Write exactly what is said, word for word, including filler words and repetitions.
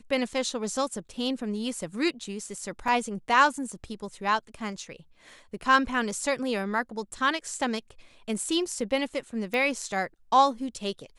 beneficial results obtained from the use of root juice is surprising thousands of people throughout the country. The compound is certainly a remarkable tonic stomach and seems to benefit from the very start all who take it.